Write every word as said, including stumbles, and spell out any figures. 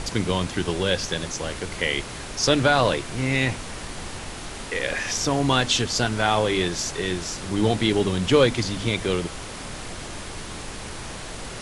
it's been going through the list, and it's like, okay, Sun Valley, yeah, yeah so much of Sun Valley is is we won't be able to enjoy because you can't go to the